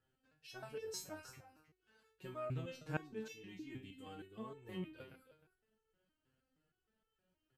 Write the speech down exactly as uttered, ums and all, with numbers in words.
شهر استثمر که مردمش تن به چیرگی بیگانگان نمیدادند.